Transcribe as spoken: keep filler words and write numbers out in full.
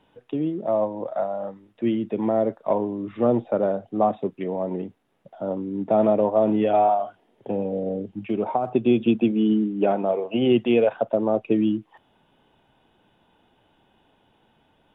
کوي او دوی د مرګ او ژوند سره لاس او ګریوان وي. دا ناروغان یا جروحات ډېر جدي وي یا ناروغي ډېره خطرناکه وي.